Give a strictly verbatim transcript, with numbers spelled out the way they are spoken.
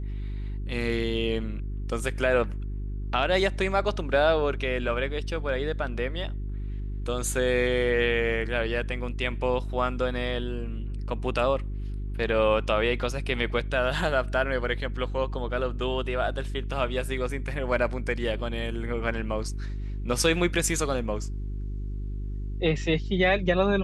Eh, entonces, claro, ahora ya estoy más acostumbrado porque lo habré hecho por ahí de pandemia. Entonces, claro, ya tengo un tiempo jugando en el computador. Pero todavía hay cosas que me cuesta adaptarme. Por ejemplo, juegos como Call of Duty, Battlefield, todavía sigo sin tener buena puntería con el, con el mouse. No soy muy preciso con el mouse. Eh, sí, es que ya, ya lo de